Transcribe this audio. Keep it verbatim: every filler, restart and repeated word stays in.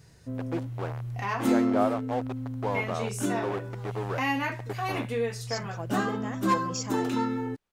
F, and G seven. And I kind of do a strum of